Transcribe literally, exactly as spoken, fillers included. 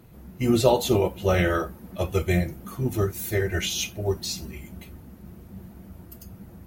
He was also a player of the Vancouver Theatre Sports League.